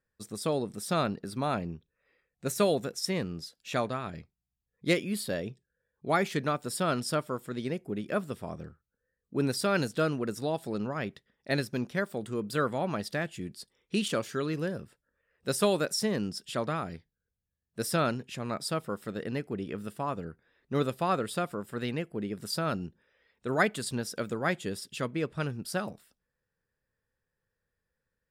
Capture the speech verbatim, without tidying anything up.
The soul of the Son is mine. The soul that sins shall die. Yet you say, why should not the Son suffer for the iniquity of the Father? When the Son has done what is lawful and right, and has been careful to observe all my statutes, he shall surely live. The soul that sins shall die. The Son shall not suffer for the iniquity of the Father, nor the Father suffer for the iniquity of the Son. The righteousness of the righteous shall be upon himself.